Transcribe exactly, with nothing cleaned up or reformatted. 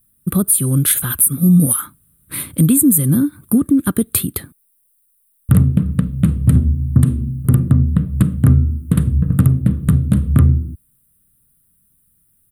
Portion schwarzen Humor. In diesem Sinne, guten Appetit!